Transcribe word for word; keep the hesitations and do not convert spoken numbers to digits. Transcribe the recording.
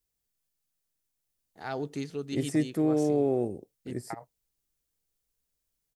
Ah, o título de E se ridículo, assim, tu. e E se, tal.